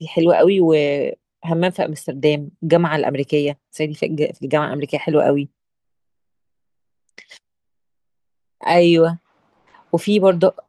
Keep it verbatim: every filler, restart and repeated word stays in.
حلوة قوي، وهمام في امستردام، الجامعة الأمريكية، صعيدي في الج- في الجامعة الأمريكية حلوة قوي. ايوه. وفي برضه